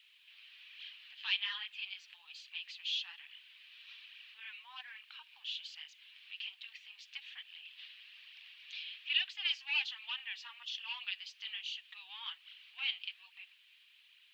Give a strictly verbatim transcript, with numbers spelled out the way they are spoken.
The finality in his voice makes her shudder. We're a modern couple, she says. We can do things differently. He looks at his watch and wonders how much longer this dinner should go on, when it will be